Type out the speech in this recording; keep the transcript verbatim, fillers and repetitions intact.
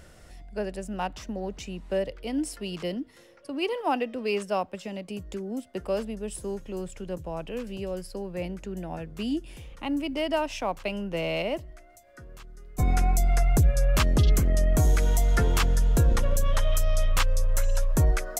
because it is much more cheaper in Sweden. So we didn't want to waste the opportunity too, because we were so close to the border. We also went to Norrby and we did our shopping there.